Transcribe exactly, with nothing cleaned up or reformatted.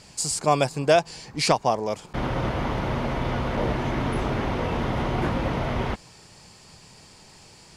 istiqamətində iş aparılır.